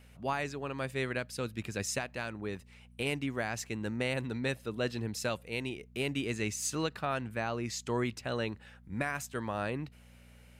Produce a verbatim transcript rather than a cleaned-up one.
Why is it one of my favorite episodes? Because I sat down with Andy Raskin, the man, the myth, the legend himself. Andy, Andy is a Silicon Valley storytelling mastermind.